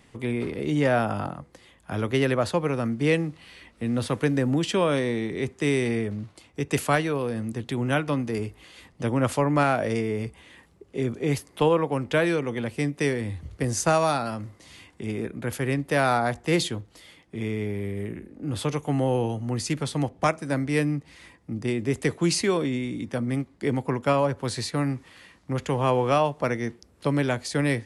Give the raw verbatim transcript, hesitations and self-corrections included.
Porque ella, a lo que ella le pasó, pero también eh, nos sorprende mucho eh, este, este fallo del tribunal donde de alguna forma eh, eh, es todo lo contrario de lo que la gente pensaba eh, referente a este hecho. Eh, nosotros como municipio somos parte también de, de este juicio y, y también hemos colocado a disposición nuestros abogados para que tomen las acciones